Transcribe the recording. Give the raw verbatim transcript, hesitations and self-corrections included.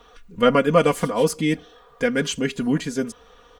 weil man immer davon ausgeht, der Mensch möchte multisensorisch